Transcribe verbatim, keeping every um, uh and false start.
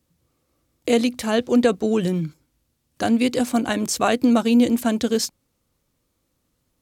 Er liegt halb unter Bohlen. Dann wird er von einem zweiten Marineinfanteristen